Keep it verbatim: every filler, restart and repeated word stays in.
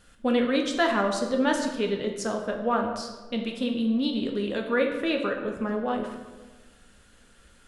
When it reached the house, it domesticated itself at once, and became immediately a great favorite with my wife.